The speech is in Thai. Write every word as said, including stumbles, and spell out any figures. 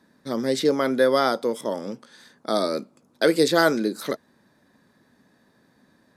ทำให้เชื่อมั่นได้ว่าตัวของเอ่อแอปพลิเคชันหรือ